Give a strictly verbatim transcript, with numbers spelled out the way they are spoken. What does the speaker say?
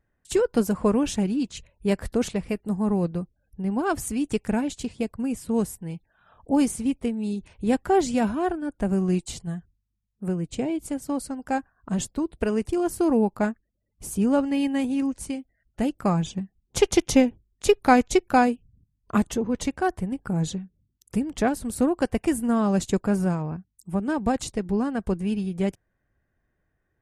Що то за хороша річ, як хто шляхетного роду? Нема в світі кращих, як ми, сосни. Ой, світе мій, яка ж я гарна та велична. Величається сосонка, аж тут прилетіла сорока, сіла в неї на гілці та й каже: «Чи-чи-чи, чекай, чекай». А чого чекати, не каже. Тим часом сорока таки знала, що казала. Вона, бачите, була на подвір'ї дядька